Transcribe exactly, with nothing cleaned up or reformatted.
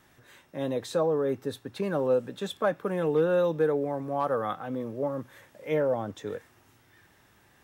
and accelerate this patina a little bit just by putting a little bit of warm water on, I mean warm air onto it.